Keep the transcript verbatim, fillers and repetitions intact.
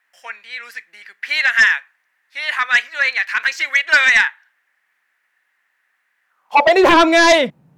คนที่รู้สึกดีคือพี่ต่างหากที่ทำอะไรที่ตัวเองอยากทำทั้งชีวิตเลยอ่ะขอเป็นที่ทำไง